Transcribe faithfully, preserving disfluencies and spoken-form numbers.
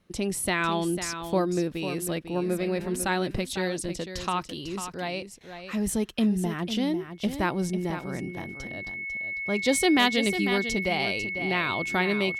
Sound, sound for movies. For movies. Like we're moving like away from silent pictures into, into talkies, talkies right? right? I was like, imagine, was like, imagine if that was, if never, that was invented. never invented. Like just imagine, like, just if, imagine you if you were today, now, trying now, to make